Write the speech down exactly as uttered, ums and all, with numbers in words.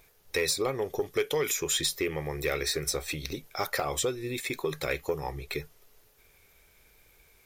Tesla non completò il suo sistema mondiale senza fili a causa di difficoltà economiche.